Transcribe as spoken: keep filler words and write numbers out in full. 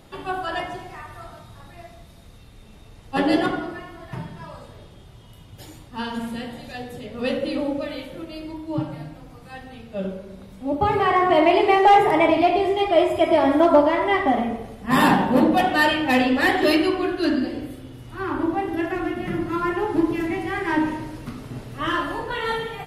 ફરક છે કે આપણે બંનેનો હા સાચી વાત છે. હવેથી હું પણ એટલું નહીં મૂકું અને અન્નનો બગાડ નહીં કરું. હું પણ મારા ફેમિલી મેમ્બર્સ અને રિલેટિવ્સ ને કહીશ કે તે અન્નનો બગાડ ના કરે. હા હું પણ મારી થાળીમાં જોઈતું પૂરતું જ લઈશ. હા હું પણ ઘરમાં બચ્ચાનું ખાવાનું ભૂખ્યા કે ના નાખીશ. હા હું પણ